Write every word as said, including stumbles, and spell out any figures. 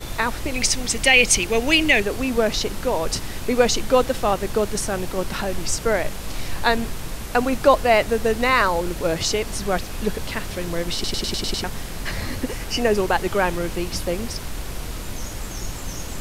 our feelings towards a deity? Well, we know that we worship God. We worship God the Father, God the Son, and God the Holy Spirit. Um, and we've got there the, the noun worship. This is where I look at Catherine, wherever she, she, she, she, she, she knows all about the grammar of these things.